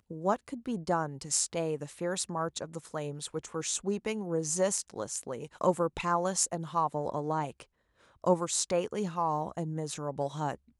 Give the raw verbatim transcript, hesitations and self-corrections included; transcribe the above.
What could be done to stay the fierce march of the flames which were sweeping resistlessly over palace and hovel alike, over stately hall and miserable hut?